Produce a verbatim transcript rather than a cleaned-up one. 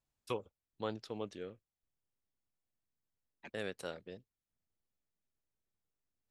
Doğru. Manitoma diyor. Evet abi.